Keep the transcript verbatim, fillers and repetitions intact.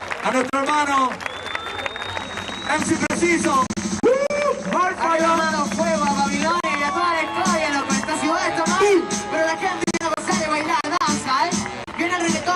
A nuestro hermano M C Preciso. Uh, a nuestro hermano Fuego, a Babilonia y a toda la escoria, loco. Esta ciudad está mal, pero la gente no sabe bailar danza, ¿eh? Viene el reggaetón.